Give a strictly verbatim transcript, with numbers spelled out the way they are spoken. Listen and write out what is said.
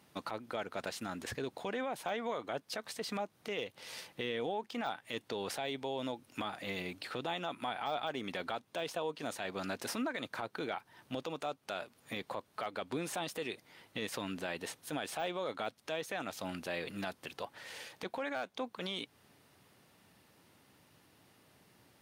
核がある形なんですけど、これは細胞が合着してしまって、えー、大きな、えっと、細胞の、まあえー、巨大な、まあ、ある意味では合体した大きな細胞になって、その中に核がもともとあった、えー、核が分散している、えー、存在です。つまり細胞が合体したような存在になっていると。でこれが特に